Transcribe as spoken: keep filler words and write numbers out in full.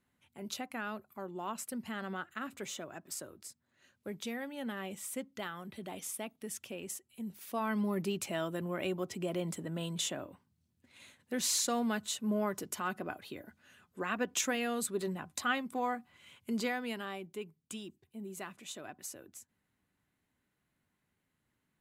And check out our Lost in Panama after show episodes, where Jeremy and I sit down to dissect this case in far more detail than we're able to get into the main show. There's so much more to talk about here. Rabbit trails we didn't have time for, and Jeremy and I dig deep in these after show episodes.